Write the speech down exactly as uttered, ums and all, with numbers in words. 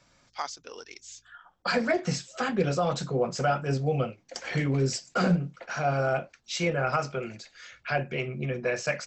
possibilities. I read this fabulous article once about this woman who was, um, her, she and her husband had been, you know, their sex